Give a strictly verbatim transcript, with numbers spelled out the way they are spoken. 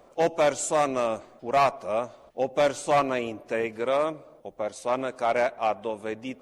o persoană curată, o persoană integră, o persoană care a dovedit